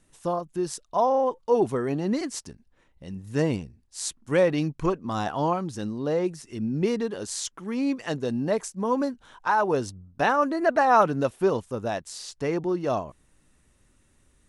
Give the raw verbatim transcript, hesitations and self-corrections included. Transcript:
thought this all over in an instant, and then, spreading put my arms and legs, emitted a scream, and the next moment I was bounding about in the filth of that stable yard.